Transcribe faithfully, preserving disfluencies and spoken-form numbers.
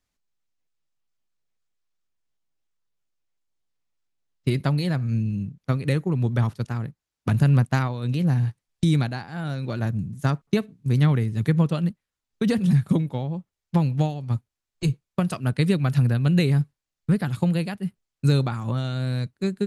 Thì tao nghĩ là tao nghĩ đấy cũng là một bài học cho tao đấy. Bản thân mà tao nghĩ là khi mà đã ờ, gọi là giao tiếp với nhau để giải quyết mâu thuẫn ấy, tốt nhất là không có vòng vo mà. Ê, quan trọng là cái việc mà thẳng thắn vấn đề ha, với cả là không gay gắt ấy. Giờ bảo ờ, cứ cứ